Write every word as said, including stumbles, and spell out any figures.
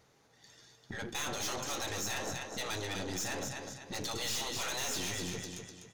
Le père de Jean-Claude Amezen, Emmanuel Amezen, est d'origine polonaise juive.